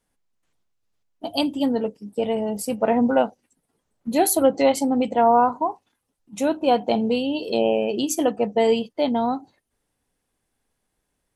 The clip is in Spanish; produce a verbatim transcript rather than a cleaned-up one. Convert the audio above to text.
Entiendo lo que quieres decir. Por ejemplo, yo solo estoy haciendo mi trabajo, yo te atendí, eh, hice lo que pediste, ¿no?